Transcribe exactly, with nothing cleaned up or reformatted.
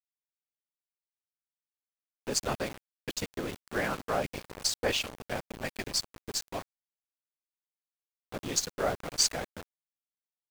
There's nothing particularly groundbreaking or special about the mechanism of this clock. I've used a broke on a skateboard.